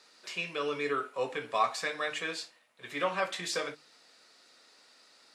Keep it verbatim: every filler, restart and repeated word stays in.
seventeen millimeter open box end wrenches, and if you don't have two seventeen